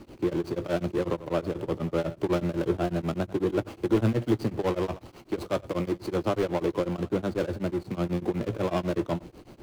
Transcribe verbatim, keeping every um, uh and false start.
kielisiä tai ainakin eurooppalaisia tuotantoja tulee meille yhä enemmän näkyvillä. Ja kyllähän Netflixin puolella, jos katsoo niitä sitä sarjavalikoimaa, niin kyllähän siellä esimerkiksi noin niin kuin Etelä-Amerikan